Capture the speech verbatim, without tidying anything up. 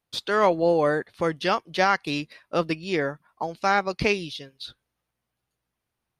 Webster Award for Jump Jockey of the Year on five occasions.